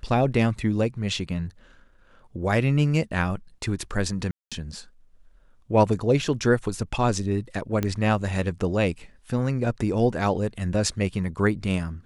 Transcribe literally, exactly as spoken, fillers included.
plowed down through Lake Michigan, widening it out to its present dimensions, while the glacial drift was deposited at what is now the head of the lake, filling up the old outlet and thus making a great dam.